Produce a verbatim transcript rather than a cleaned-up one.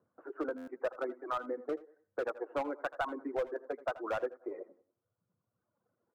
se suelen visitar tradicionalmente, pero que son exactamente igual de espectaculares que